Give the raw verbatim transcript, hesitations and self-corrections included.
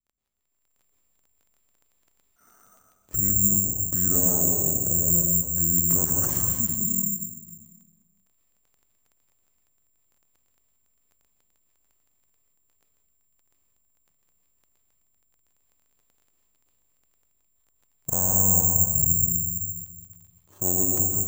Tirado como mi guitarra. Ah, solo por